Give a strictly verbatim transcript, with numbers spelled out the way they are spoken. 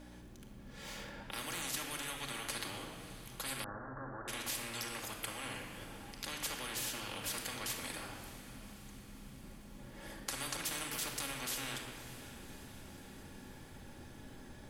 아무리 잊어버리려고 노력해도 그의 마음과 머리를 짓누르는 고통을 떨쳐버릴 수 없었던 것입니다. 그만큼 저는 무섭다는 것을